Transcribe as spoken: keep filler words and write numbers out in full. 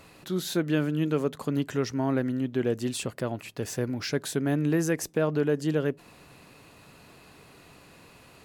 Tous, bienvenue dans votre chronique logement, la minute de la D I L sur quarante-huit F M, où chaque semaine, les experts de la D I L répondent.